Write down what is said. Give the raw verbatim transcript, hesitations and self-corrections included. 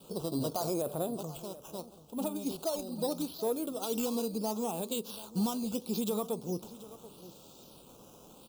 बता के गया फ्रेंड। तो मतलब इसका एक बहुत ही सॉलिड आइडिया मेरे दिमाग में आया कि मान लीजिए किसी जगह पे भूत